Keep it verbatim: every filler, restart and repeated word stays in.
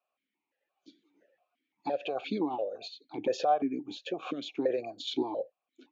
After a few hours, I decided it was too frustrating and slow,